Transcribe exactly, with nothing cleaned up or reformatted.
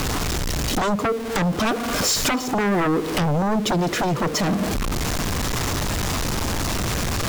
Bangkok Ampat, Strathmore Road and Moon twenty-three Hotel.